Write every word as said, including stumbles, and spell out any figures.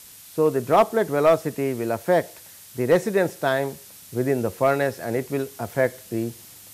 So, the droplet velocity will affect the residence time within the furnace and it will affect the